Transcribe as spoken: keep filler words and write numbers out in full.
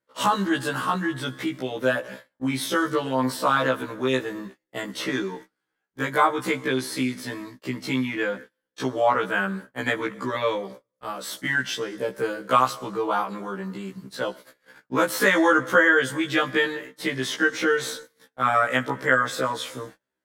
hundreds and hundreds of people that we served alongside of and with and, and to, that God would take those seeds and continue to, to water them, and they would grow uh, spiritually, that the gospel go out in word and deed. And so let's say a word of prayer as we jump into the scriptures uh, and prepare ourselves for